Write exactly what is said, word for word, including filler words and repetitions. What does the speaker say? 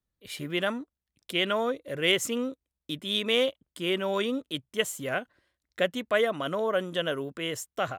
शिबिरं, केनोय् raising इतीमे canoeing इत्यस्य कतिपयमनोरञ्जनरूपे स्तः।